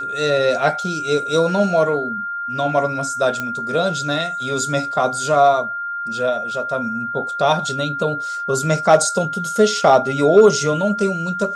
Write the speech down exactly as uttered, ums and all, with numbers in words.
É, aqui eu, eu não moro não moro numa cidade muito grande, né? E os mercados já já já tá um pouco tarde, né? Então os mercados estão tudo fechado. E hoje eu não tenho muita